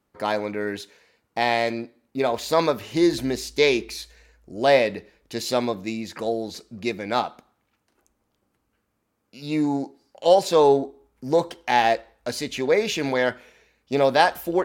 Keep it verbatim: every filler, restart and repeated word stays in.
Islanders. And, you know, some of his mistakes led to some of these goals given up. You also look at a situation where, you know, that